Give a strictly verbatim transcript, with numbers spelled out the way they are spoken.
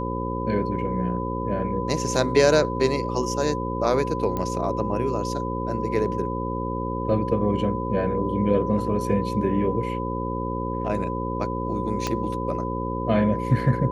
Evet hocam ya. Yani Neyse sen bir ara beni halı sahaya davet et, olmazsa adam arıyorlarsa ben de gelebilirim. tabii tabii hocam. Yani uzun bir aradan sonra senin için de iyi olur. Aynen. Bak, uygun bir şey bulduk bana. Aynen.